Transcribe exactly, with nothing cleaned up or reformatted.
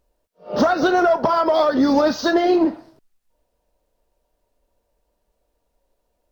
President Obama, are you listening?